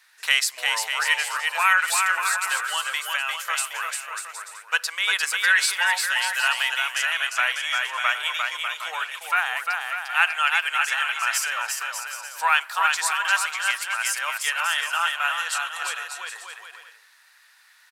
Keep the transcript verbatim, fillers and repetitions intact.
Case, moreover, it is required of stewards that one be found trustworthy. But to me it is a very small thing that I may be examined by you or by any human court. In fact, I do not even examine myself, for I am conscious of nothing against myself, yet I am not by this acquitted.